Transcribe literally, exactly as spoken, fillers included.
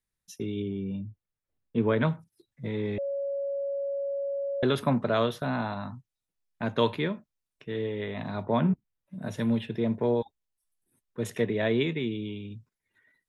Sí, y bueno, eh, los comprados a, a Tokio, que a Japón. Hace mucho tiempo pues quería ir y